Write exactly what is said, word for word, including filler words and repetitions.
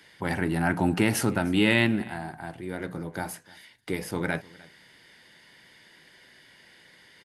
Puedes rellenar con queso también. a- arriba le colocas queso gratinado